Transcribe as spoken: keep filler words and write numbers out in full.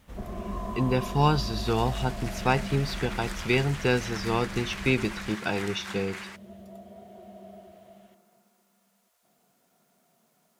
In der Vorsaison hatten zwei Teams bereits während der Saison den Spielbetrieb eingestellt.